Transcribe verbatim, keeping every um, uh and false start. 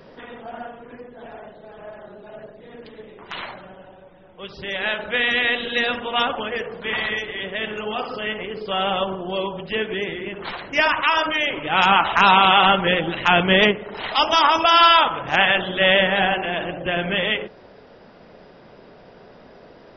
وسيف اللي ضربت به الوصي صوب جبين يا حامي يا حامي الحمي الله الله بهالليل الدمي